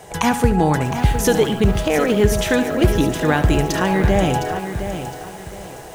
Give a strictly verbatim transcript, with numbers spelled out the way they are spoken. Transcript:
every morning so that you can carry His truth with you throughout the entire day.